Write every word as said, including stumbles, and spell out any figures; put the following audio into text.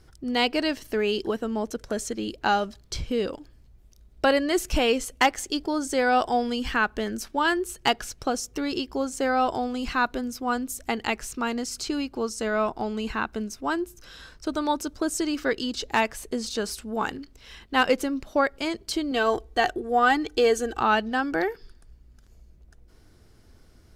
negative three with a multiplicity of two. But in this case, x equals zero only happens once, x plus three equals zero only happens once, and x minus two equals zero only happens once. So the multiplicity for each x is just one. Now it's important to note that one is an odd number,